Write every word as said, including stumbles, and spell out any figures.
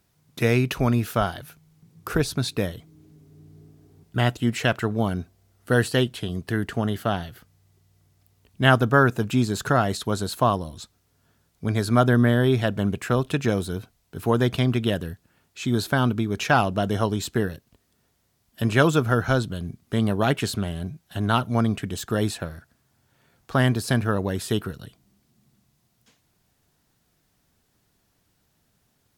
Day twenty-five, Christmas Day. Matthew chapter one, verse eighteen through twenty-five. Now the birth of Jesus Christ was as follows. When his mother Mary had been betrothed to Joseph, before they came together, she was found to be with child by the Holy Spirit. And Joseph her husband, being a righteous man, and not wanting to disgrace her, planned to send her away secretly.